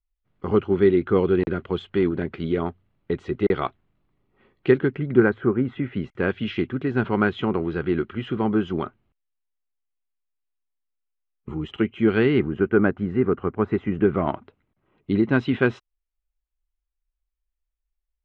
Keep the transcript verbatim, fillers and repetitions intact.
retrouver les coordonnées d'un prospect ou d'un client, et cetera. Quelques clics de la souris suffisent à afficher toutes les informations dont vous avez le plus souvent besoin. Vous structurez et vous automatisez votre processus de vente. Il est ainsi facile